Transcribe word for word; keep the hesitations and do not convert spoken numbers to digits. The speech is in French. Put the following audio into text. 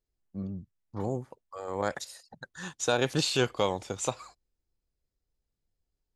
Mm. Bon, euh, ouais. C'est à réfléchir, quoi, avant de faire ça.